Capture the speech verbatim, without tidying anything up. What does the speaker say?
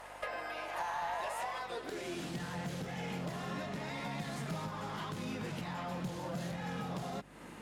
Let's have a great night on the dance floor. I'll be the cowboy.